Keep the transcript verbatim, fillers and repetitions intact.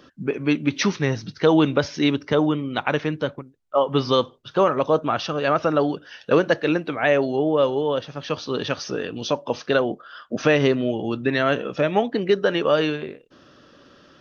ب- ب- بتشوف ناس بتكون، بس ايه، بتكون، عارف انت كنت اه بالظبط، بتكون علاقات مع الشخص. يعني مثلا لو لو انت اتكلمت معاه وهو وهو شافك شخص شخص مثقف كده و- وفاهم، والدنيا فاهم، ممكن جدا يبقى